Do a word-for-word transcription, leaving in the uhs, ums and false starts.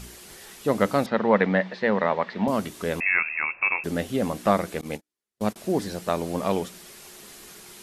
jonka kanssa ruodimme seuraavaksi maagikkojen hieman tarkemmin tuhatkuusisataaluvun alusta.